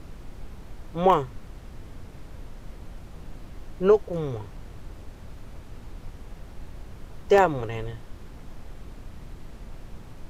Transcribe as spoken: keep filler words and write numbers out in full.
Moi, no comme moi. Te amo, nena.